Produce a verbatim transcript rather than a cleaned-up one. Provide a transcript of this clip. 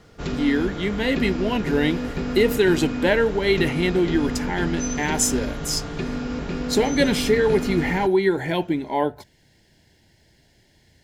Year, you may be wondering if there's a better way to handle your retirement assets. So I'm going to share with you how we are helping our